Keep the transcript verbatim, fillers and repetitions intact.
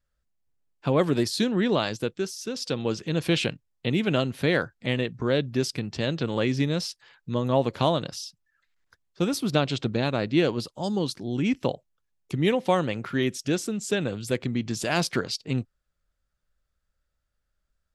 However, they soon realized that this system was inefficient and even unfair, and it bred discontent and laziness among all the colonists. So this was not just a bad idea, it was almost lethal. Communal farming creates disincentives that can be disastrous,